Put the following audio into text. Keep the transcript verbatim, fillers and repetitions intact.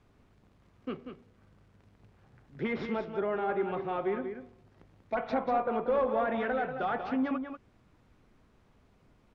భీష్మద్రోణాది మహావీరు పక్షపాతముతో వారి ఎడల దాక్షిణ్యం